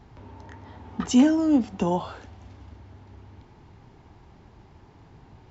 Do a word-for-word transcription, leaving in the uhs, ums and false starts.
делаю вдох